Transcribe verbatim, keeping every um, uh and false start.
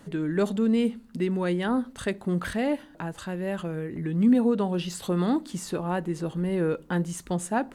de leur donner des moyens très concrets à travers le numéro d'enregistrement qui sera désormais indispensable